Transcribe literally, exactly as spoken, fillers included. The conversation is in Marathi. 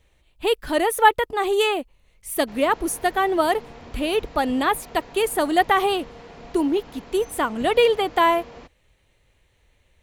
हे खरंच वाटत नाहीये! सगळ्या पुस्तकांवर थेट पन्नास टक्के सवलत आहे. तुम्ही किती चांगलं डील देताय.